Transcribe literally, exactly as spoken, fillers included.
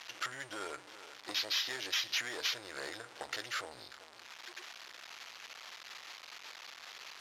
plus de... et son siège est situé à Sunnyvale, en Californie.